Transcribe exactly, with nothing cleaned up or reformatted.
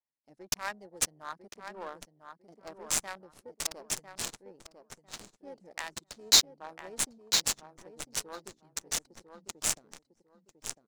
Every time there was a knock at the door, at every sound of footsteps in the street, she hid her agitation by raising questions of absorbing interest to the countryside.